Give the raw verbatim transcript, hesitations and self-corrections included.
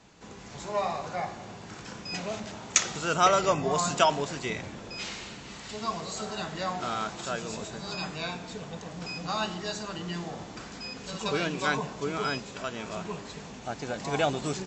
不错了，这个。不是，它那个模式叫模式解。这个我是设置两边哦。啊，下一个模式。设置两边，然后一边设到零点五。不用你按，不用按二点八。啊，这个这个亮度度数。